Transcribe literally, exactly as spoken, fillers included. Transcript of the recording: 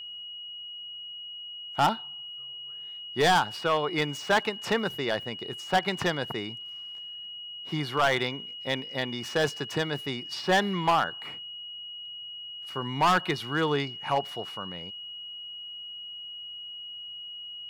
Huh? Yeah, so in Second Timothy, I think, it's Second Timothy, he's writing, and, and he says to Timothy, send Mark, for Mark is really helpful for me.